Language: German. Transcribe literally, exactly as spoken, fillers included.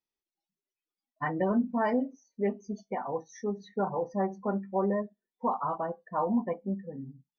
Anderenfalls wird sich der Ausschuss für Haushaltskontrolle vor Arbeit kaum retten können.